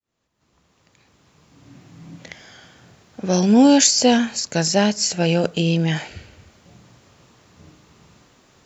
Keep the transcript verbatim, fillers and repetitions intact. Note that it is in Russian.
волнуешься сказать свое имя